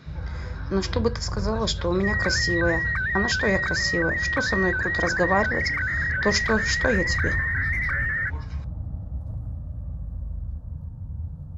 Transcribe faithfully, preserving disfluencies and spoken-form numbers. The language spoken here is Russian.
Ну, что бы ты сказала, что у меня красивая? А на что я красивая? Что со мной круто разговаривать? То, что, что я тебе?